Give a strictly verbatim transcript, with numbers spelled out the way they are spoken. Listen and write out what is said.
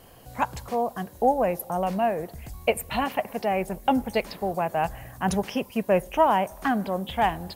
Practical and always a la mode, it's perfect for days of unpredictable weather and will keep you both dry and on trend.